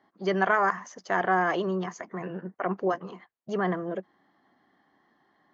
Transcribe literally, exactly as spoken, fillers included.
general lah secara ininya segmen perempuannya. Gimana menurut